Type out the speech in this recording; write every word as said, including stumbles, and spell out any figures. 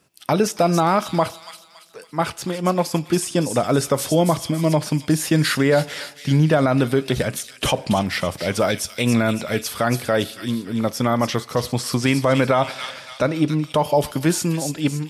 Alles danach macht macht's mir immer noch so ein bisschen, oder alles davor macht's mir immer noch so ein bisschen schwer, die Niederlande wirklich als Top-Mannschaft, also als England, als Frankreich im, im Nationalmannschaftskosmos zu sehen, weil mir da dann eben doch auf gewissen und eben